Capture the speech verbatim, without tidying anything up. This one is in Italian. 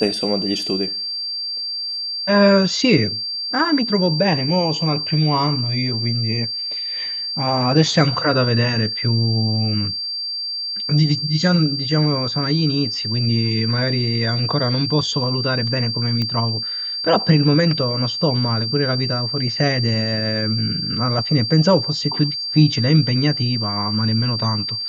insomma, degli studi. Eh, sì, ah, mi trovo bene, mo sono al primo anno io, quindi ah, adesso è ancora da vedere più. di- Diciamo, diciamo, sono agli inizi, quindi magari ancora non posso valutare bene come mi trovo. Però per il momento non sto male, pure la vita fuori sede, mm, alla fine pensavo fosse più difficile, impegnativa, ma nemmeno tanto.